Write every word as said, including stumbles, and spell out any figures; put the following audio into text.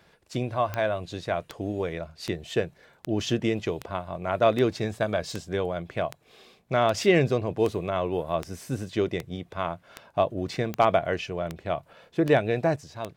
惊涛骇浪之下突围了险胜 百分之五十点九 拿到六千三百四十六万票。那现任总统波索纳洛是 百分之四十九点一 啊，五千八百二十万票，所以两个人大概只差